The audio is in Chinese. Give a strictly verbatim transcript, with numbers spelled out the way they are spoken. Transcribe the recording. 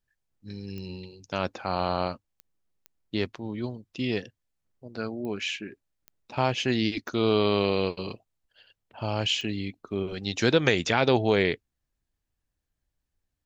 嗯，那它也不用电，放在卧室。它是一个，它是一个，你觉得每家都会